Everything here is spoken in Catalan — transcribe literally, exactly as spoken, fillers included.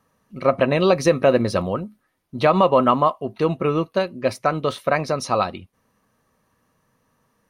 Reprenent l'exemple de més amunt, Jaume Bonhome obté un producte gastant dos francs en salari.